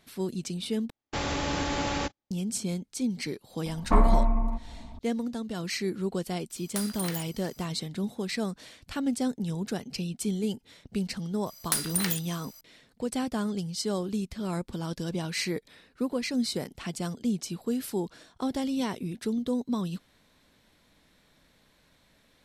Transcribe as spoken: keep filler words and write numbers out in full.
府已经宣布年前禁止火药出口。联盟党表示，如果在即将到来的大选中获胜，他们将扭转这一禁令，并承诺保留绵羊。国家党领袖利特尔普劳德表示，如果胜选，他将立即恢复澳大利亚与中东贸易